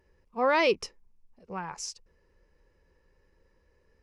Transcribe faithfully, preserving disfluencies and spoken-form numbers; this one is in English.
All right, at last.